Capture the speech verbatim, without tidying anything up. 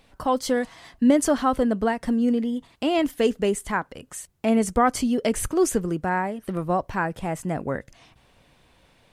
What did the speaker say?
culture, mental health in the Black community, and faith-based topics. And it's brought to you exclusively by the Revolt Podcast Network.